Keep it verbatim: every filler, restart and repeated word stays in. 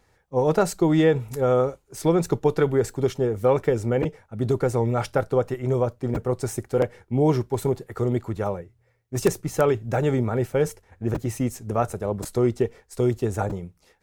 Otázkou je, Slovensko potrebuje skutočne veľké zmeny, aby dokázalo naštartovať tie inovatívne procesy, ktoré môžu posunúť ekonomiku ďalej. Vy ste spísali daňový manifest dvetisícdvadsať, alebo stojíte, stojíte za ním.